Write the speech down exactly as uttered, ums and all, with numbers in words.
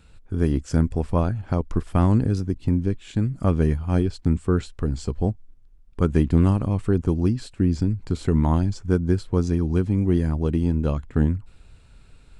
They exemplify how profound is the conviction of a highest and first principle, but they do not offer the least reason to surmise that this was a living reality in doctrine.